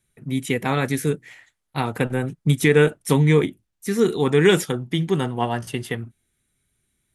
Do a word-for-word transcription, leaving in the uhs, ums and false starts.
理解到了，就是啊、可能你觉得总有，就是我的热忱并不能完完全全